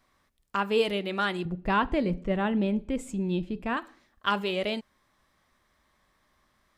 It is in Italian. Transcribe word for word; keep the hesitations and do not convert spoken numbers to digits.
Avere le mani bucate letteralmente significa avere